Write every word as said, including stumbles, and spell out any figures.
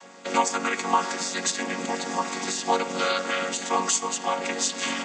The North American market is extremely important market. It's one of the uh, strong source markets.